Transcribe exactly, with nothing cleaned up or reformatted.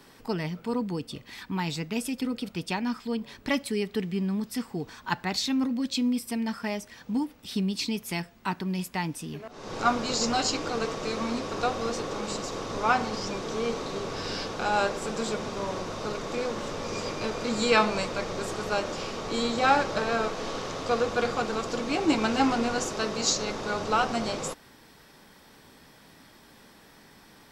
Колеги по роботі. Майже десять років Тетяна Хлонь працює в турбінному цеху, а першим робочим місцем на ХАЕС був хімічний цех атомної станції. Там більш жіночий колектив, мені подобалося, тому що спілкування, жінки, і е, це дуже було колектив приємний, так би сказати. І я, е, коли переходила в турбінний, мене манило сюди більше якби обладнання.